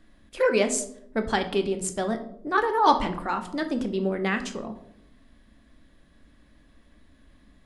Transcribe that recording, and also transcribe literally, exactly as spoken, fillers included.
"Curious," replied Gideon Spilett. "Not at all, Pencroft. Nothing can be more natural."